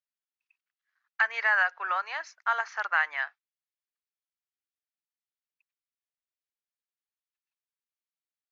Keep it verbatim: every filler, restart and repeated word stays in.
Anirà de colònies a la Cerdanya.